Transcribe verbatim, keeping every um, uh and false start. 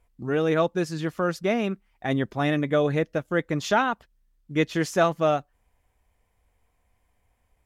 really hope this is your first game and you're planning to go hit the freaking shop, get yourself a